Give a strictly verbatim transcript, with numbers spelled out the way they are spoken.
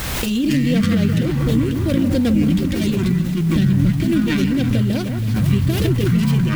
Air India flight లో పొంగి పొరుగుతున్న మురికి టాయిలెట్ దాని పక్క నుండి వెళ్ళినప్పుడల్లా వికారం తెప్పించింది.